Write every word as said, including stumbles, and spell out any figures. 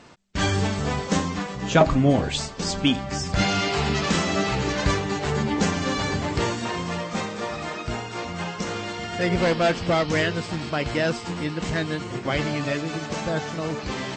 Chuck Morse speaks. Thank you very much, Bob Rand. This is my guest, independent writing and editing professional,